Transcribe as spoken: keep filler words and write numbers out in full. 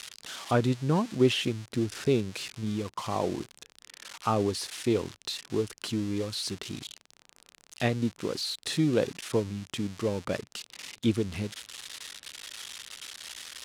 I did not wish him to think me a coward. I was filled with curiosity, and it was too late for me to draw back, even had